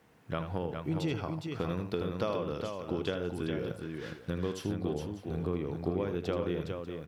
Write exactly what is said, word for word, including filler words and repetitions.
然后运气好，可能得到了国家的资源，能够出国，能够有国外的教练